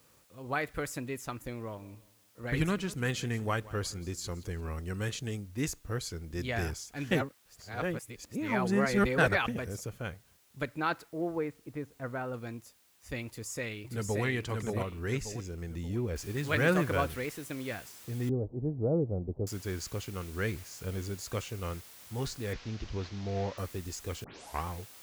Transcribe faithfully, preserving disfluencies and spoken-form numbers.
a white person did something wrong, right? But you're not just mentioning white person did something wrong. You're mentioning this person did yeah. this. And hey, they are, hey, they are right. They were, yeah, but it's a fact. But not always it is a relevant thing to say. To no, but say, when you're talking no, about racism in the U S, it is when relevant. When you talk about racism, yes. In the U S, it is relevant because it's a discussion on race, and it's a discussion on, mostly I think it was more of a discussion, wow,